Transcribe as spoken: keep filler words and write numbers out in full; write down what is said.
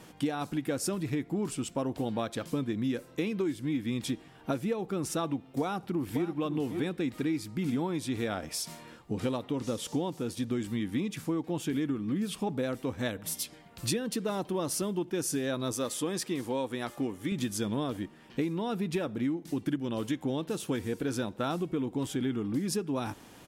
que a aplicação de recursos para o combate à pandemia em dois mil e vinte havia alcançado quatro vírgula noventa e três bilhões de reais. O relator das contas de dois mil e vinte foi o conselheiro Luiz Roberto Herbst. Diante da atuação do T C E nas ações que envolvem a covid dezenove, em nove de abril, o Tribunal de Contas foi representado pelo conselheiro Luiz Eduardo.